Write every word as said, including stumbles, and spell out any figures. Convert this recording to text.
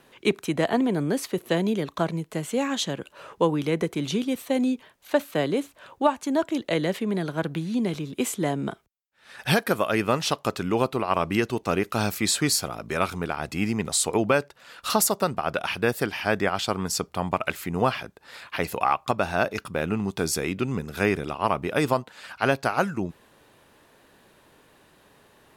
ابتداء من النصف الثاني للقرن التاسع عشر وولادة الجيل الثاني فالثالث واعتناق الآلاف من الغربيين للإسلام. هكذا أيضا شقت اللغة العربية طريقها في سويسرا برغم العديد من الصعوبات، خاصة بعد أحداث الحادي عشر من سبتمبر ألفين وواحد، حيث أعقبها إقبال متزايد من غير العرب أيضا على تعلم